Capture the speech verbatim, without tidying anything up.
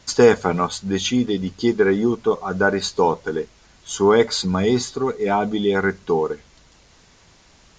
Stefanos decide di chiedere aiuto ad Aristotele, suo ex maestro e abile rettore.